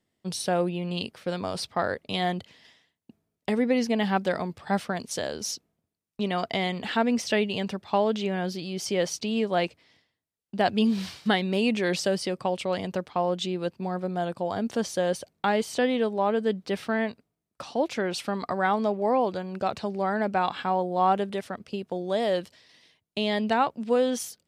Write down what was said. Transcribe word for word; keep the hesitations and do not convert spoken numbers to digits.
and so unique for the most part. And everybody's going to have their own preferences, you know, and having studied anthropology when I was at U C S D, like that being my major, sociocultural anthropology with more of a medical emphasis, I studied a lot of the different cultures from around the world and got to learn about how a lot of different people live. And that was